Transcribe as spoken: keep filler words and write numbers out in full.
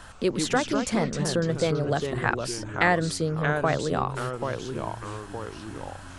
It was striking intent when Sir Nathaniel left the house, Adam seeing him quietly off.